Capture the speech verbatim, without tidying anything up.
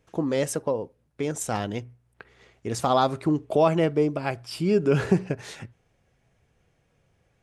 começa a pensar, né? Eles falavam que um corner bem batido